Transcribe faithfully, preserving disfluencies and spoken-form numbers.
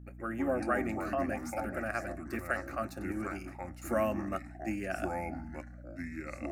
where you are writing comics that are going to have a different continuity from the uh,